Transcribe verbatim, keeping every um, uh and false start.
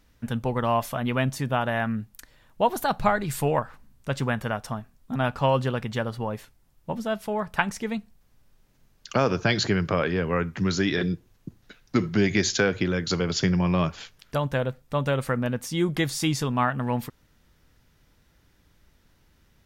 and buggered off, and you went to that, um, what was that party for that you went to that time? And I called you like a jealous wife. What was that for? Thanksgiving? Oh, the Thanksgiving party, yeah, where I was eating the biggest turkey legs I've ever seen in my life. Don't doubt it. Don't doubt it for a minute. So you give Cecil Martin a run for...